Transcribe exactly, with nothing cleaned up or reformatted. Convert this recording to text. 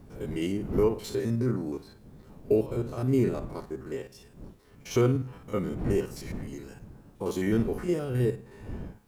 Für mich lobst du in der Lut, auch het Anila packt het Blättchen. Schön, um mit Meer zu spielen, was ich auch hier